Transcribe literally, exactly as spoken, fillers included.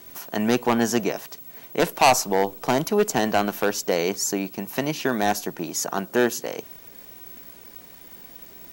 and make one as a gift. If possible, plan to attend on the first day so you can finish your masterpiece on Thursday.